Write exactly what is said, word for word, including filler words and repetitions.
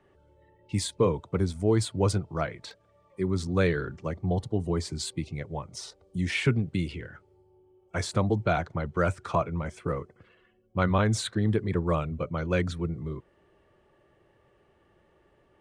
He spoke, but his voice wasn't right. It was layered, like multiple voices speaking at once. You shouldn't be here. I stumbled back, my breath caught in my throat. My mind screamed at me to run, but my legs wouldn't move.